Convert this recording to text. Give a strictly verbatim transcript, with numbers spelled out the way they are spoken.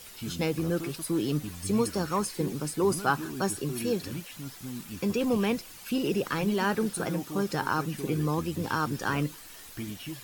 So schnell wie möglich zu ihm. Sie musste herausfinden, was los war, was ihm fehlte. In dem Moment fiel ihr die Einladung zu einem Polterabend für den morgigen Abend ein.